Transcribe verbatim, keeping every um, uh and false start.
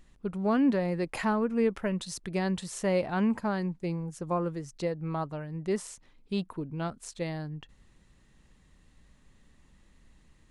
But one day the cowardly apprentice began to say unkind things of Oliver's dead mother, and this he could not stand.